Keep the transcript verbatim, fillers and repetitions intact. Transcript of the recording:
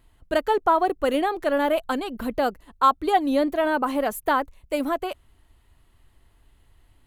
प्रकल्पावर परिणाम करणारे अनेक घटक आपल्या नियंत्रणाबाहेर असतात तेव्हा ते